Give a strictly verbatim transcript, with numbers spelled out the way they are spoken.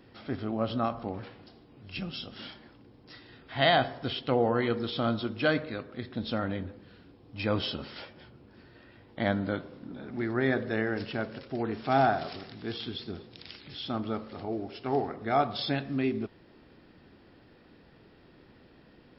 if it was not for Joseph. Half the story of the sons of Jacob is concerning Joseph. And uh, we read there in chapter forty-five, this is the this sums up the whole story. God sent me